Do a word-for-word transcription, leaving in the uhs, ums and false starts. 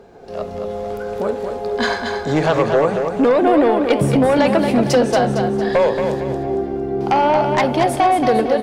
What? What? You have a boy? No, no, no. It's more like a future son. Oh. Uh, I guess I delivered